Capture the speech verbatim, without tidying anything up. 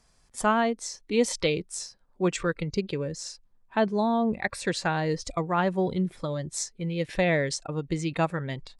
Besides, the estates, which were contiguous, had long exercised a rival influence in the affairs of a busy government.